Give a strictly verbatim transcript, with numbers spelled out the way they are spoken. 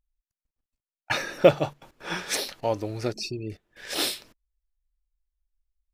아, 농사 취미.